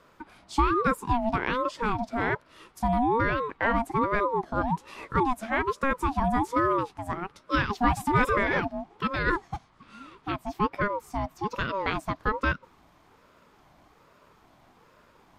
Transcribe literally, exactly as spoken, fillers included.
Schön, dass ihr wieder eingeschaltet habt zu einem neuen Arbeitsrelevanten-Punkt. Und jetzt habe ich tatsächlich unseren Slogan nicht gesagt. Ja, ich wollte es nur sagen. Genau. Herzlich willkommen zu Twitter-Meister-Prompter.